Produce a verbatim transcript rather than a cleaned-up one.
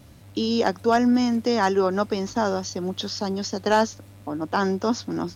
Y actualmente, algo no pensado hace muchos años atrás, o no tantos, unos